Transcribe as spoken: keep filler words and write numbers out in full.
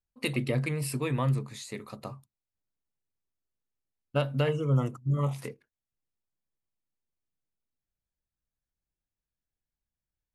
ってて逆にすごい満足してる方。だ、大丈夫なんかなって。